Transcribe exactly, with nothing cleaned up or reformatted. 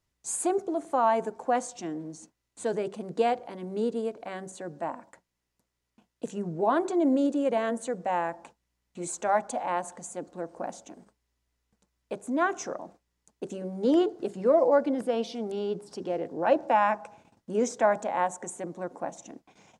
Simplify the questions so they can get an immediate answer back. If you want an immediate answer back, you start to ask a simpler question. It's natural. If you need, if your organization needs to get it right back, you start to ask a simpler question.